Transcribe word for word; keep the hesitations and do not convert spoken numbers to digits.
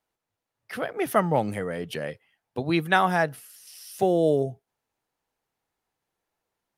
correct me if I'm wrong here, A J, but we've now had four